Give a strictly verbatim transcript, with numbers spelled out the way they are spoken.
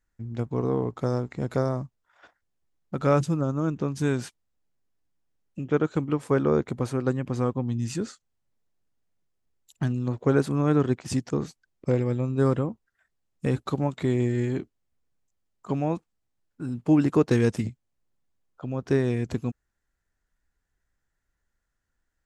de acuerdo a cada, a cada, a cada zona, ¿no? Entonces, un claro ejemplo fue lo de que pasó el año pasado con Vinicius, en los cuales uno de los requisitos para el Balón de Oro es como que, cómo el público te ve a ti, cómo te, te